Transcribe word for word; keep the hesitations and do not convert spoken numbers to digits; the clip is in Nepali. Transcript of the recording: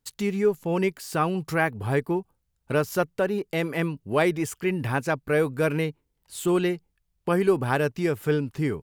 स्टिरियोफोनिक साउन्डट्र्याक भएको र सत्तरी एमएम वाइडस्क्रिन ढाँचा प्रयोग गर्ने सोले पहिलो भारतीय फिल्म थियो।